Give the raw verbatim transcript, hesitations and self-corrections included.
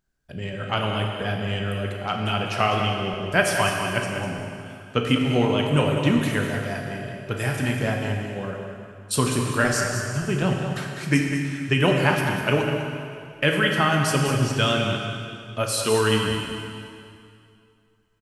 Batman, or I don't like Batman, or like I'm not a child anymore. That's fine, fine, that's normal. But people who are like, no, I do care about Batman, but they have to make Batman more socially progressive. No, they don't. They, they, they don't have to. I don't. Every time someone has done a story